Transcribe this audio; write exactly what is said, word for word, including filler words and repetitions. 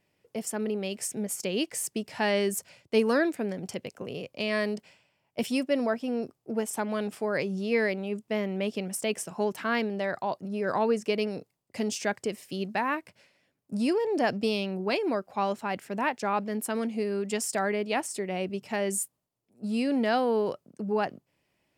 if somebody makes mistakes because they learn from them typically. And if you've been working with someone for a year and you've been making mistakes the whole time and they're all, you're always getting constructive feedback, you end up being way more qualified for that job than someone who just started yesterday, because you know what